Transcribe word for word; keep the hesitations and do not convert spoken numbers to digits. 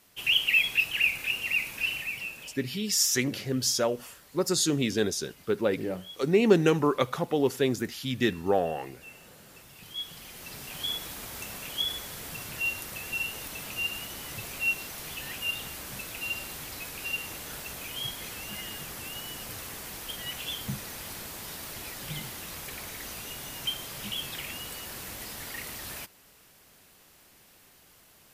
Did he sink himself? Let's assume he's innocent, but like, yeah. name a number, a couple of things that he did wrong.